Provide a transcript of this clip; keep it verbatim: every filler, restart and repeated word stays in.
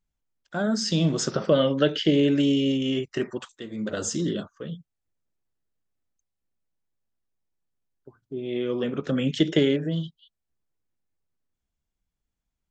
Ah, sim, você está falando daquele tributo que teve em Brasília, foi? Porque eu lembro também que teve.